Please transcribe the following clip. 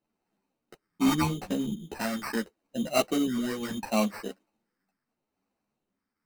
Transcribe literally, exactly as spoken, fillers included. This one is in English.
Stevenson Township and Upper Moreland Township.